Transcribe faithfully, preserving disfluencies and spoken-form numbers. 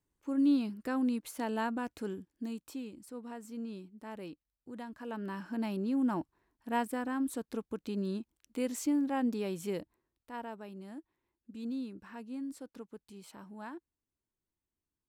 पुरनि गावनि फिसाला बाथुल नैथि सोभाजीनि दारै उदां खालामना होनायनि उनाव, राजाराम छत्रपतिनि देरसिन रान्दि आइजो ताराबाइनो बिनि भागिन छत्रपति शाहुआ